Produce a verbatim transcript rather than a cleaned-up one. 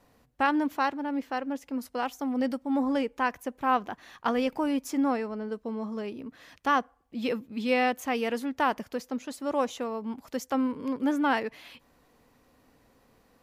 Певним фермерам і фермерським господарствам вони допомогли, так, це правда, але якою ціною вони допомогли їм? Так, є, є, це, є результати, хтось там щось вирощував, хтось там, ну, не знаю.